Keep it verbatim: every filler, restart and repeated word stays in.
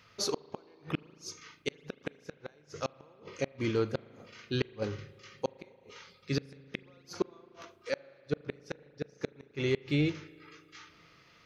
open and close if the pressure rise above and below the level. Okay, कि जो safety valves को जो pressure adjust करने के लिए कि